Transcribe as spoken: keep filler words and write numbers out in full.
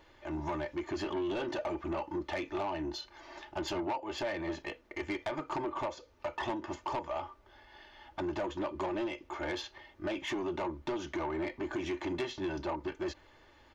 and run it, because it'll learn to open up and take lines. And so what we're saying is, if you ever come across a clump of cover and the dog's not gone in it, Chris, make sure the dog does go in it, because you're conditioning the dog that there's